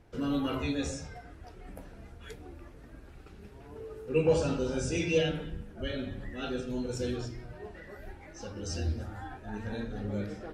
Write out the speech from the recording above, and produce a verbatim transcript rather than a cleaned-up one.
Hermano Martínez, Grupo Santa Cecilia, bueno, varios nombres ellos se presentan en diferentes lugares.